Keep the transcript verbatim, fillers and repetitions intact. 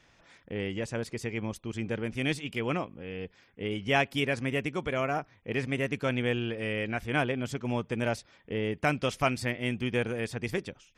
Eh, ya sabes que seguimos tus intervenciones y que, bueno, eh, eh, ya aquí eras mediático, pero ahora eres mediático a nivel eh, nacional, ¿eh? No sé cómo tendrás eh, tantos fans en, en Twitter eh, satisfechos.